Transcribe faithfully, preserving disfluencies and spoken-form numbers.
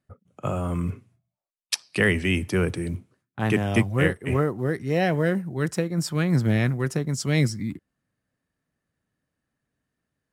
Um, Gary V, do it, dude. I get, know. Get we're Gary. we're we're yeah, we're we're taking swings, man. We're taking swings.